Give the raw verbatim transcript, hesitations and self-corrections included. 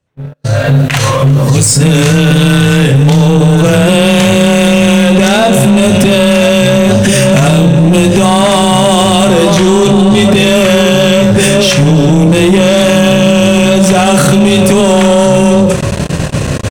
حسين مو غير دفنته هم دار جود میده شونه زخمی تو